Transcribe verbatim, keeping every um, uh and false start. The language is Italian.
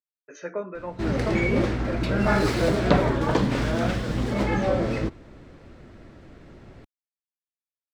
Le seconde nozze stanno